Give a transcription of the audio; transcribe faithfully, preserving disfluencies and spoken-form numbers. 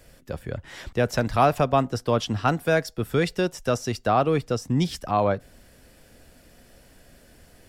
dafür. Der Zentralverband des deutschen Handwerks befürchtet, dass sich dadurch das Nichtarbeiten